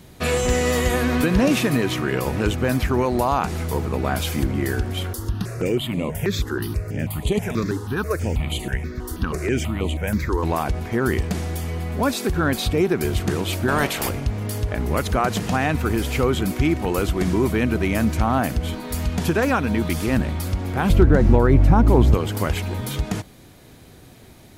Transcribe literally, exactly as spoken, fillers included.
The nation Israel has been through a lot over the last few years. Those who know history, and particularly biblical history, know Israel's been through a lot, period. What's the current state of Israel spiritually? And what's God's plan for His chosen people as we move into the end times? Today on A New Beginning, Pastor Greg Laurie tackles those questions.